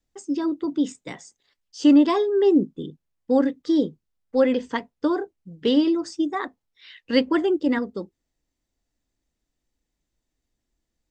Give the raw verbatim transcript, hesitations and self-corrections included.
y autopistas. Generalmente, ¿por qué? Por el factor velocidad. Recuerden que en autopistas